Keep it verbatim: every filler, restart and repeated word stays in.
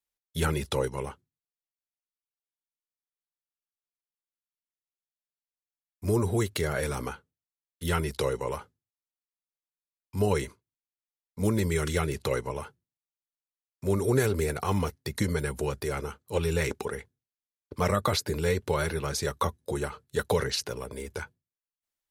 Jani Toivola. Mun huikea elämä. Jani Toivola. Moi. Mun nimi on Jani Toivola. Mun unelmien ammatti kymmenenvuotiaana oli leipuri. Mä rakastin leipoa erilaisia kakkuja ja koristella niitä.